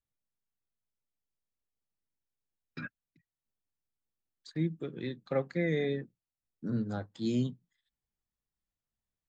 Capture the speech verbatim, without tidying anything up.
Sí, pues, eh, creo que mm, aquí